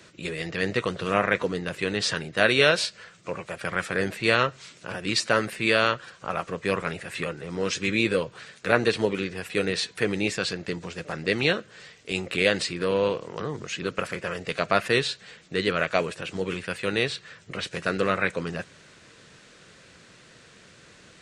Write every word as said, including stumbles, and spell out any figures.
y evidentemente con todas las recomendaciones sanitarias, por lo que hace referencia a la distancia, a la propia organización. Hemos vivido grandes movilizaciones feministas en tiempos de pandemia, en que han sido, bueno, hemos sido perfectamente capaces de llevar a cabo estas movilizaciones respetando las recomendaciones